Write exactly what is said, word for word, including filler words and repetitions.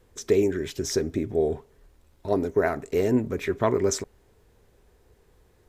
it's dangerous to send people on the ground in, but you're probably less